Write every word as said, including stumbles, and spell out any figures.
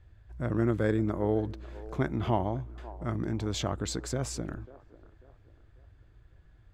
uh, renovating the old Clinton Hall um, into the Shocker Success Center.